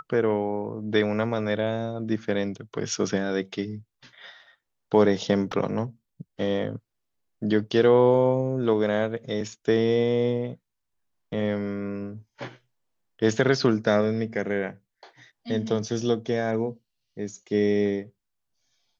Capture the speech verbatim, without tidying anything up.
pero de una manera diferente, pues, o sea, de que, por ejemplo, ¿no? Eh, yo quiero lograr este, em, este resultado en mi carrera. Ujú. Entonces lo que hago es que